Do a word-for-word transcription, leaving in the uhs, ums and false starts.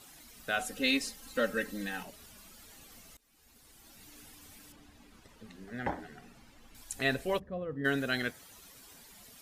If that's the case, start drinking now. And the fourth color of urine that I'm going to